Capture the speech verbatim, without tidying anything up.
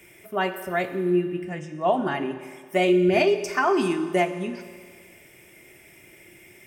like threaten you because you owe money. They may tell you that you